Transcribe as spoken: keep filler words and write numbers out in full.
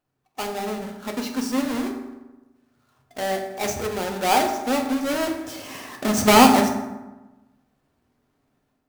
Online habe ich gesehen, äh, erst in meinem Geist, ne, und zwar als